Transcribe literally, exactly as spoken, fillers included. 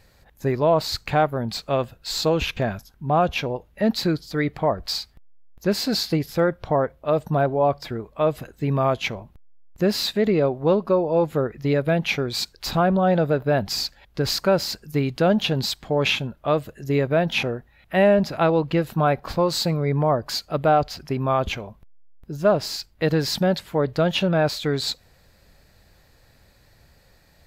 The Lost Caverns of Xochitl module into three parts. This is the third part of my walkthrough of the module. This video will go over the adventure's timeline of events, discuss the dungeons portion of the adventure, and I will give my closing remarks about the module. Thus, it is meant for Dungeon Masters